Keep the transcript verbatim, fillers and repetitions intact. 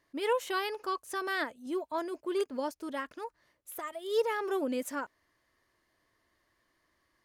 मेरो शयनकक्षमा यो अनुकूलित वस्तु राख्नु साह्रै राम्रो हुनेछ।